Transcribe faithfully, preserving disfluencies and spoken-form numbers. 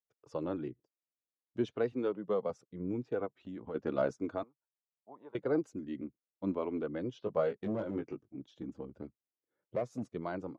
sondern lebt. Wir sprechen darüber, was Immuntherapie heute leisten kann, wo ihre Grenzen liegen und warum der Mensch dabei immer im Mittelpunkt stehen sollte. Lasst uns gemeinsam